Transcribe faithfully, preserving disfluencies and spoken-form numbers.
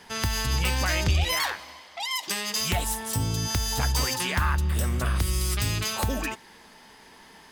Не пойми я, есть такой диагноз. Хули.